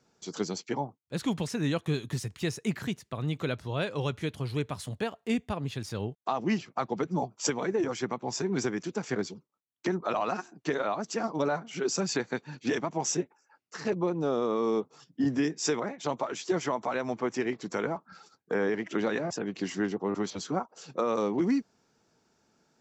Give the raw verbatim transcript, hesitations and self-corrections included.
C'est très inspirant. Est-ce que vous pensez d'ailleurs que que cette pièce écrite par Nicolas Poré aurait pu être jouée par son père et par Michel Serrault? Ah oui, ah complètement. C'est vrai d'ailleurs, j'y ai pas pensé, mais vous avez tout à fait raison. Quel alors là, quel alors tiens, voilà, je ça c'est j'y avais pas pensé. Très bonne euh, idée, c'est vrai. J'en parle, je tiens, je vais en parler à mon pote Eric tout à l'heure. Euh, Eric Logérias, avec qui je vais rejouer ce soir. Euh, oui, oui.